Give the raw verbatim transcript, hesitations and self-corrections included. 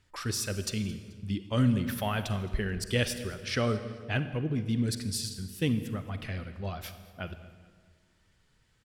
Chris Sabatini, the only five-time appearance guest throughout the show, and probably the most consistent thing throughout my chaotic life. At the